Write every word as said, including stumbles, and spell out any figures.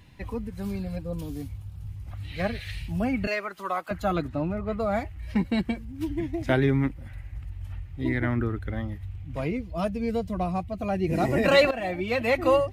खुद जमीन में दोनों दिन यार। मैं ड्राइवर थोड़ा कच्चा लगता हूँ मेरे को तो है। चलिए एक राउंड और कराएंगे भाई। आदमी तो थोड़ा हाँ पतला दिख रहा है, ड्राइवर है भी ये देखो।